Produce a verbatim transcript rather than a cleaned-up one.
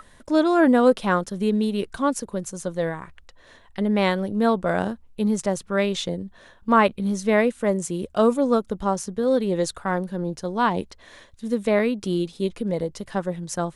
little or no account of the immediate consequences of their act, and a man like Milburgh, in his desperation, might, in his very frenzy, overlook the possibility of his crime coming to light through the very deed he had committed to cover himself